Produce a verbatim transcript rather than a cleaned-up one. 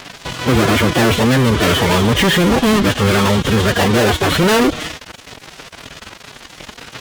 Pues los resultados también me interesaron muchísimo, estuvieron a un tris de cambiar hasta el final.